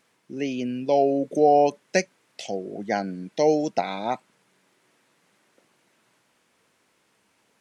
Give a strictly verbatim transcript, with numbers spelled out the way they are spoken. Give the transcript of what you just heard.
連路過的途人都打